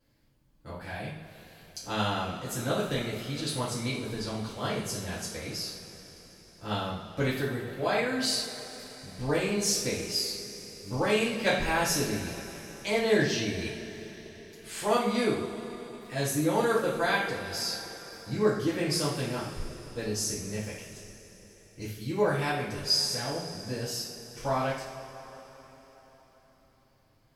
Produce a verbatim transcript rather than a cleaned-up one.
Okay. Um, it's another thing if he just wants to meet with his own clients in that space. Um, but if it requires brain space, brain capacity, energy from you as the owner of the practice, you are giving something up that is significant. If you are having to sell this product